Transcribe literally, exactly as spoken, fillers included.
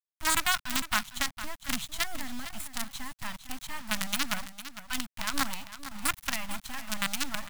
पूर्व आणि पाश्चात्य ख्रिश्चन धर्म इस्टरच्या तारखेच्या गणनेवर आणि त्यामुळे गुड फ्रायडेच्या गणनेवर